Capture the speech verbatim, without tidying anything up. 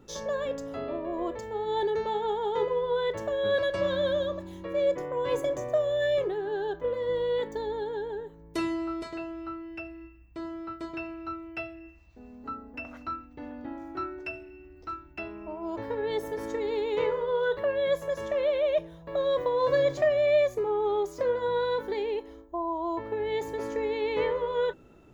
Schneit, o Tannenbaum, o Tannenbaum, wie treu sind deine Blätter. O Christmas tree, o Christmas tree, of all the trees most lovely, O Christmas tree,